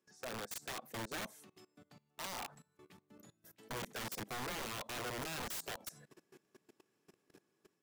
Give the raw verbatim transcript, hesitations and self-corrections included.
So I'm going to start things off. Ah! We've done something wrong. Our little man has stopped.